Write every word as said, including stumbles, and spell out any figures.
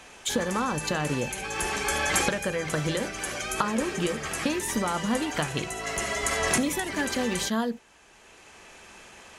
शर्मा आचार्य। प्रकरण पहिलं, आरोग्य हे स्वाभाविक आहे। निसर्गाच्या विशाल